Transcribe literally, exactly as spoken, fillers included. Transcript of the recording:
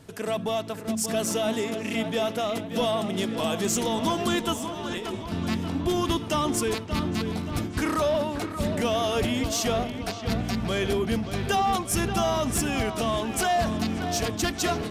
Акробатов сказали: ребята, вам не повезло, но мы-то знали, будут танцы, кровь горяча. Мы любим танцы, танцы, танцы, ча-ча-ча.